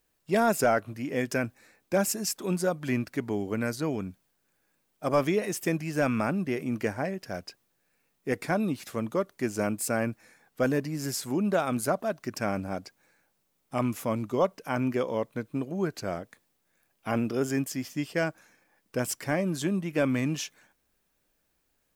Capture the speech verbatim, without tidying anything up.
»Ja«, sagen die Eltern, »das ist unser blind geborener Sohn. Aber wer ist denn dieser Mann, der ihn geheilt hat? Er kann nicht von Gott gesandt sein, weil er dieses Wunder am Sabbat getan hat, am von Gott angeordneten Ruhetag. Andere sind sich sicher, dass kein sündiger Mensch